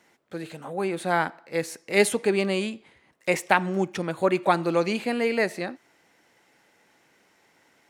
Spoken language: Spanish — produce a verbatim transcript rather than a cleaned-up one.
Pues dije, no, güey, o sea, es, eso que viene ahí está mucho mejor. Y cuando lo dije en la iglesia,